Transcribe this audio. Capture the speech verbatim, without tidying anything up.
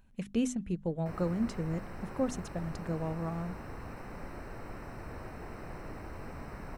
If decent people won't go into it, of course it's bound to go all wrong.